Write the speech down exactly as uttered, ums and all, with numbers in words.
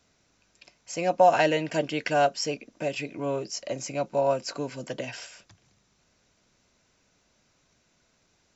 Singapore Island Country Club Saint Patrick's Roads and Singapore School For The Deaf